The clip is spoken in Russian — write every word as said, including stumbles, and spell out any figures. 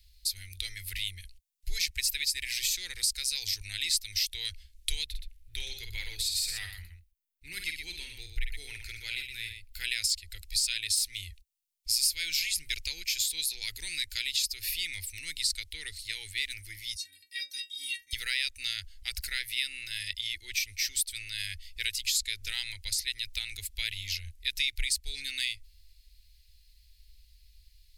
в своем доме в Риме. Позже представитель режиссера рассказал журналистам, что тот долго боролся с раком. Многие годы он был прикован к инвалидной коляске, как писали СМИ. За свою жизнь Бертолуччи создал огромное количество фильмов, многие из которых, я уверен, вы видели. Это и невероятно откровенная и очень чувственная эротическая драма «Последнее танго в Париже». Это и преисполненный